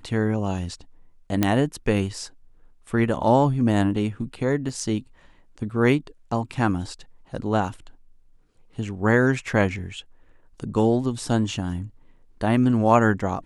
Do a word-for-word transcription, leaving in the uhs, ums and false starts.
materialized, and at its base, freed all humanity who cared to seek the great alchemist had left. His rarest treasures, the gold of sunshine, diamond water drop